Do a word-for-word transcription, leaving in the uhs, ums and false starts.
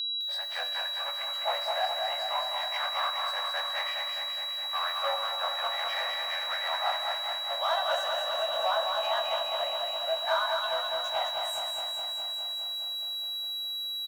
suggested putting points that based on future earnings expectations, the result of W H A should renew high. A lot of us are doing a lot of camping lately, but not in the tents.